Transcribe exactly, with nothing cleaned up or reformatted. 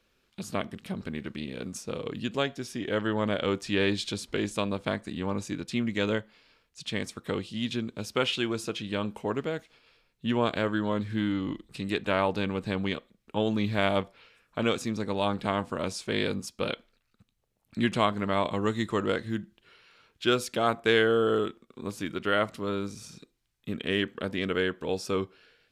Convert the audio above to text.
It's not good company to be in. So you'd like to see everyone at O T As just based on the fact that you want to see the team together. It's a chance for cohesion, especially with such a young quarterback. You want everyone who can get dialed in with him. We only have, I know it seems like a long time for us fans, but you're talking about a rookie quarterback who just got there. Let's see, the draft was in April, at the end of April. So